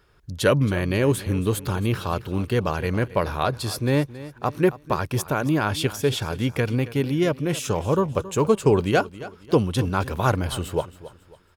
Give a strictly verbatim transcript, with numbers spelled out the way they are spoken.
جب میں نے اس ہندوستانی خاتون کے بارے میں پڑھا جس نے اپنے پاکستانی عاشق سے شادی کرنے کے لیے اپنے شوہر اور بچوں کو چھوڑ دیا تو مجھے ناگوار محسوس ہوا۔